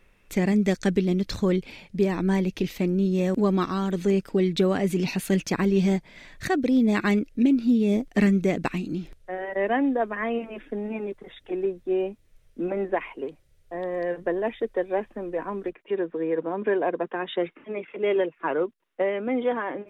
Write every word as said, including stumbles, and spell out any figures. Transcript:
رندا، قبل أن ندخل بأعمالك الفنية ومعارضك والجوائز اللي حصلت عليها، خبرينا عن من هي رندا بعيني. آه رندا بعيني فنانة تشكيلية من زحلة. آه بلشت الرسم بعمر كتير صغير، بعمر الأربعة عشر سنة خلال الحرب. آه من جهة أنه